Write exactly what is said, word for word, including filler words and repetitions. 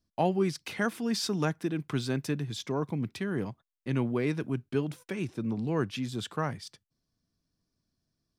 always carefully selected and presented historical material in a way that would build faith in the Lord Jesus Christ.